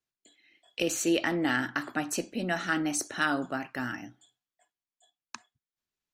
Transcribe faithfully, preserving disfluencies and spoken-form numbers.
Es i yna ac mae tipyn o hanes pawb ar gael.